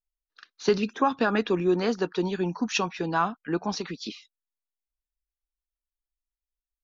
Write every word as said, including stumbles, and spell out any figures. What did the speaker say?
Cette victoire permet aux Lyonnaises d'obtenir une coupe championnat, le consécutif.